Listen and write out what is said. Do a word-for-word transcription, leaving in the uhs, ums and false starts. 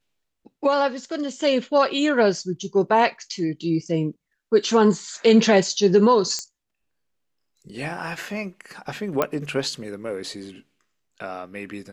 Well, I was going to say, what eras would you go back to, do you think? Which ones interest you the most? Yeah, I think I think what interests me the most is uh, maybe the